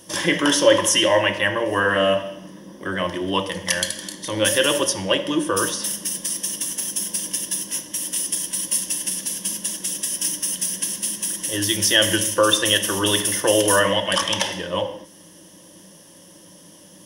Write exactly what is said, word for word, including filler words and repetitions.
paper so I can see on my camera where uh, we're going to be looking here. So I'm going to hit up with some light blue first. As you can see, I'm just bursting it to really control where I want my paint to go.